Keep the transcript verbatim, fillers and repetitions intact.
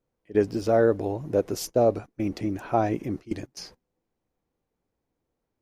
It is desirable that the stub maintain high impedance.